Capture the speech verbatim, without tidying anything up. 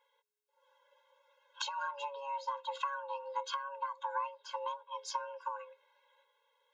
Two hundred years after founding, the town got the right to mint its own coin.